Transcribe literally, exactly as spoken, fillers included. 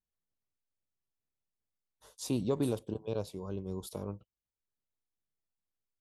Sí, yo vi las primeras igual y me gustaron.